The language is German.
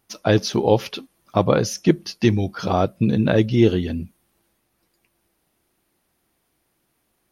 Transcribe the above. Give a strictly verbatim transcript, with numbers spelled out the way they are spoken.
allzu oft, aber es gibt Demokraten in Algerien.